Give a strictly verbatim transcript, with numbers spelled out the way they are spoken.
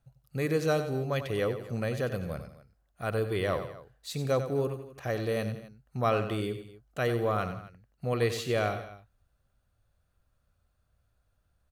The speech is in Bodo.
नैरोजा गु मायथाइयाव खुंनाय जादोंमोन आरो बेयाव Singapore, Thailand, Maldives, Taiwan, Malaysia,